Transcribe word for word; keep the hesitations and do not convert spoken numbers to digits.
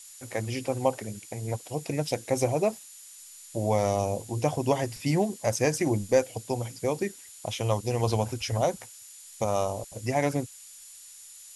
كديجيتال ماركتنج انك تحط لنفسك كذا هدف و... وتاخد واحد فيهم اساسي والباقي تحطهم احتياطي، عشان لو الدنيا ما ظبطتش معاك. فدي حاجه لازم